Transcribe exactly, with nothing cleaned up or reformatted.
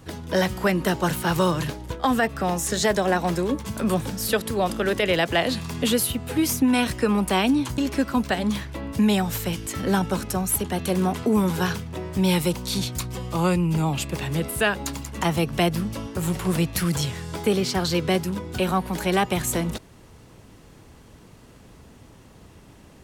La cuenta, por favor. En vacances, j'adore la rando. Bon, surtout entre l'hôtel et la plage. Je suis plus mer que montagne, île que campagne. Mais en fait, l'important, c'est pas tellement où on va, mais avec qui. Oh non, je peux pas mettre ça. Avec Badoo, vous pouvez tout dire. Téléchargez Badoo et rencontrez la personne